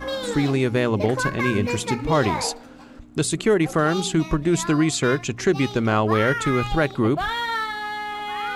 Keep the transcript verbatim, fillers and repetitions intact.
freely available to any interested parties. The security firms who produce the research attribute the malware to a threat group